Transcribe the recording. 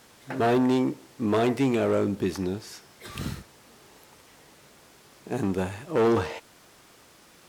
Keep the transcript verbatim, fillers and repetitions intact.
minding, minding our own business, and the all